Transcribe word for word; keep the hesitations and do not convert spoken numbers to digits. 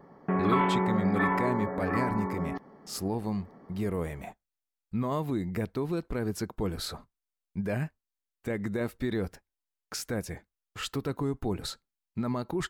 Летчиками, моряками, полярниками, словом, героями. Ну а вы готовы отправиться к полюсу? Да? Тогда вперед. Кстати, что такое полюс? На макушке